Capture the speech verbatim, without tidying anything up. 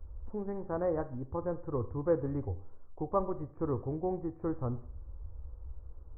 총생산의 약 이 퍼센트로 두 배 늘리고 국방부 지출을 공공지출 전